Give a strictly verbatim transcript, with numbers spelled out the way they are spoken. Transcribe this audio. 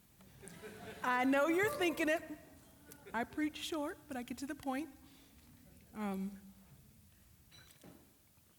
I know you're thinking it. I preach short, but I get to the point. Um,